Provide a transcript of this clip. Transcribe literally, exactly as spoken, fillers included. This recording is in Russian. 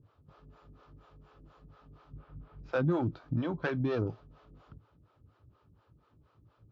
салют нюхай белл